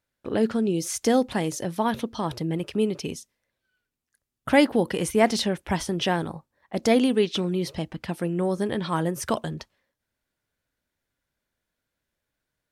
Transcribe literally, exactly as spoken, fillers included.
Local news still plays a vital part in many communities. Craig Walker is the editor of Press and Journal, a daily regional newspaper covering Northern and Highland Scotland.